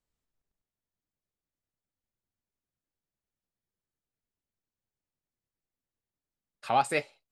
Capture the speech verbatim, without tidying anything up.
為替。